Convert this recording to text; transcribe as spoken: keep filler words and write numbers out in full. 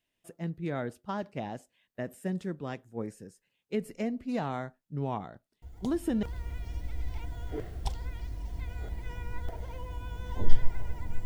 N P R's podcast that center Black voices. It's N P R Noir. Listen.